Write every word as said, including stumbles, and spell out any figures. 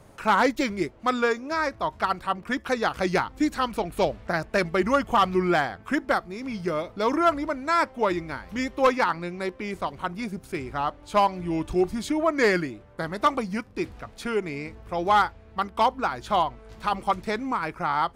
คล้ายจริงอีกมันเลยง่ายต่อการทำคลิปขยะขยะที่ทำส่งๆแต่เต็มไปด้วยความรุนแรงคลิปแบบนี้มีเยอะแล้วเรื่องนี้มันน่ากลัวยังไงมีตัวอย่างหนึ่งในปีสองพันยี่สิบสี่ครับช่อง ยูทูบ ที่ชื่อว่าเนลี่แต่ไม่ต้องไปยึดติดกับชื่อนี้เพราะว่ามันก๊อปหลายช่องทำคอนเทนต์ Minecraft